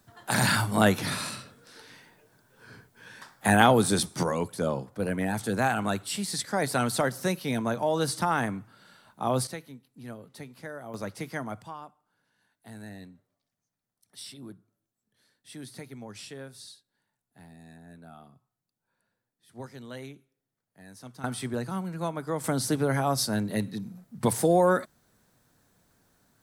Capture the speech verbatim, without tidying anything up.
I'm like, and I was just broke though. But I mean, after that, I'm like, Jesus Christ. And I started thinking, I'm like, all this time, I was taking, you know, taking care, I was like, taking care of my pop. And then she would, she was taking more shifts and uh, she's working late. And sometimes she'd be like, oh, I'm going to go out with my girlfriend and sleep at her house. And, and before